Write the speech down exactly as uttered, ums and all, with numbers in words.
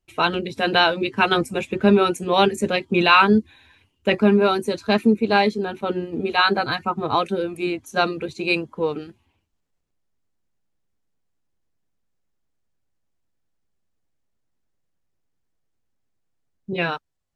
waren und ich dann da irgendwie kann, dann zum Beispiel können wir uns im Norden, ist ja direkt Milan, da können wir uns ja treffen vielleicht und dann von Milan dann einfach mit dem Auto irgendwie zusammen durch die Gegend kurven. Ja.